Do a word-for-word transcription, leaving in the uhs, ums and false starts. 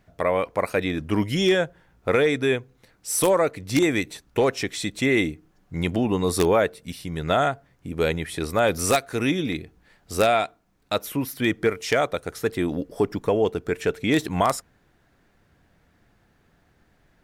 проходили другие рейды. сорок девять точек сетей, не буду называть их имена, ибо они все знают, закрыли за отсутствие перчаток. А, кстати, хоть у кого-то перчатки есть, Маск